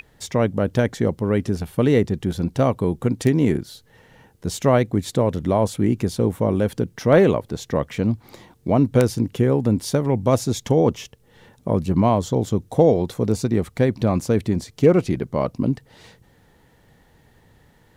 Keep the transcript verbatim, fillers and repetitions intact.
Strike by taxi operators affiliated to Santaco continues. The strike, which started last week, has so far left a trail of destruction. One person killed and several buses torched. Al Jamas also called for the City of Cape Town Safety and Security Department